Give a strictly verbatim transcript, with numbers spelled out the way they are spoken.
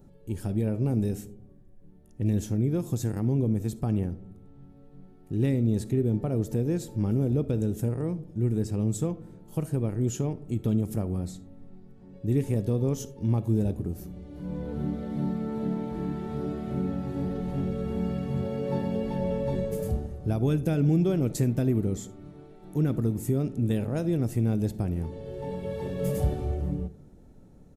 y Javier Hernández. En el sonido, José Ramón Gómez España. Leen y escriben para ustedes Manuel López del Cerro, Lourdes Alonso, Jorge Barriuso y Toño Fraguas. Dirige a todos Macu de la Cruz. La vuelta al mundo en ochenta libros. Una producción de Radio Nacional de España.